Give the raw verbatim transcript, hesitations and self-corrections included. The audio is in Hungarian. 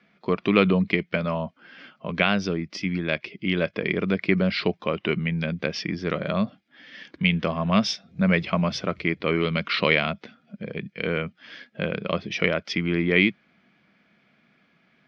akkor tulajdonképpen a, a gázai civilek élete érdekében sokkal több mindent tesz Izrael, mint a Hamas. Nem egy Hamas rakéta öl meg saját, egy, ö, ö, a saját civiljeit,